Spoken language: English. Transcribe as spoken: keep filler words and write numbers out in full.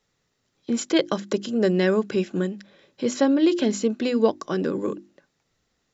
instead of taking the narrow pavement his family can simply walk on the road